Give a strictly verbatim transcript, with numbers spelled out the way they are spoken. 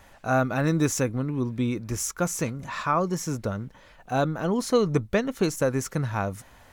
Um, and in this segment, we'll be discussing how this is done um, and also the benefits that this can have.